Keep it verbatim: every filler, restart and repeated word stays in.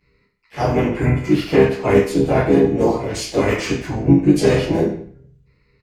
Kann man Pünktlichkeit heutzutage noch als deutsche Tugend bezeichnen?